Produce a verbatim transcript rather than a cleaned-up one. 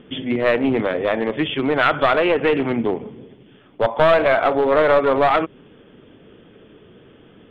يشبهانهما، يعني ما فيش يومين عدوا عليا زي اليومين دول. وقال أبو هريرة رضي الله عنه